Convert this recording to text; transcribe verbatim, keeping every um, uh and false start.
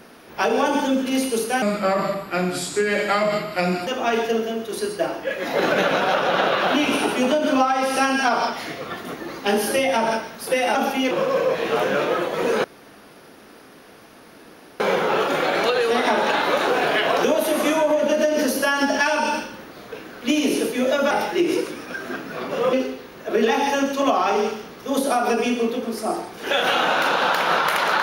I want them please to stand up and stay up and... I tell them to sit down. Please, if you don't lie, stand up. And stay up. Stay up here. Stay up. Those of you who didn't stand up, please, if you ever, please. Reluctant to lie, those are the people to consult.